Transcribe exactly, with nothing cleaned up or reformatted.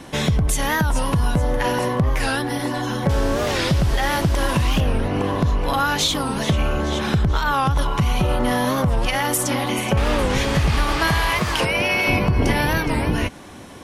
Tell the world I'm coming home. Let the rain wash away all the pain of yesterday.